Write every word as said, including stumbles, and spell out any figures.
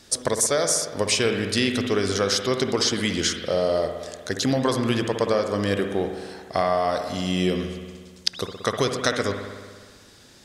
Процесс вообще людей, которые заезжают, что ты больше видишь, каким образом люди попадают в Америку и как, какой, как этот